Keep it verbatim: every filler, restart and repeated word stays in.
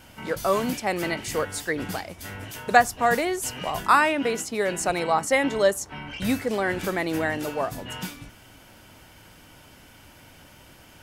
your own ten minute short screenplay. The best part is, while I am based here in sunny Los Angeles, you can learn from anywhere in the world.